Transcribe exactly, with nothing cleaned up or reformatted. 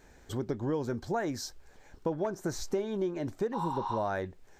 with the grills in place, but once the staining and fittings was applied,